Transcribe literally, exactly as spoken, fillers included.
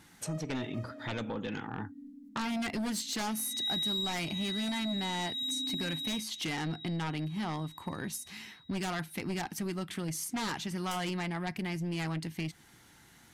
Sounds like an incredible dinner. I know, it was just a delight. Haley and I met to go to Face Gym in Notting Hill, of course. We got our, we got, so we looked really snatched. I said, Lala, you might not recognize me. I went to Face